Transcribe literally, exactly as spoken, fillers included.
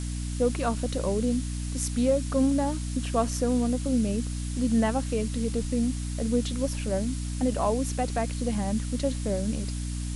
Loki offered to Odin the spear Gungnir, which was so wonderfully made that it never failed to hit the thing at which it was thrown, and it always sped back to the hand which had thrown it.